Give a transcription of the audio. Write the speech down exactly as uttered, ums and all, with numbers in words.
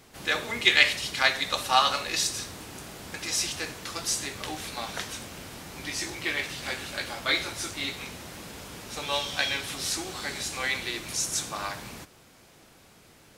der Ungerechtigkeit widerfahren ist und der sich dann trotzdem aufmacht, um diese Ungerechtigkeit nicht einfach weiterzugeben, sondern einen Versuch eines neuen Lebens zu wagen.